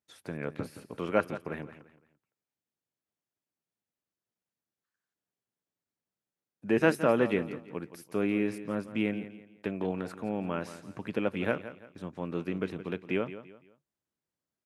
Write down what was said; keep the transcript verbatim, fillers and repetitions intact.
sostener otros, otros gastos, por ejemplo. De esas estaba leyendo. Ahorita estoy es más bien, tengo unas como más, un poquito a la fija, que son fondos de inversión colectiva.